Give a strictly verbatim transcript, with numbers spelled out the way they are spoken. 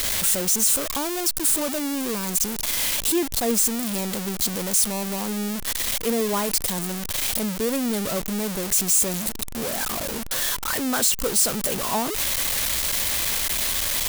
faces, for almost before they realized it, he had placed in the hand of each of them a small volume in a white cover, and bidding them open their books, he said, "Well, I must put something on.